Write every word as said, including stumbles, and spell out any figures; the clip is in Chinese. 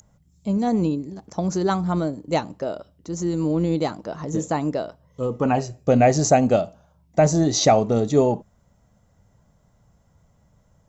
哎，那你同时让他们两个，就是母女两个还是三个？呃，本来是本来是三个，但是小的就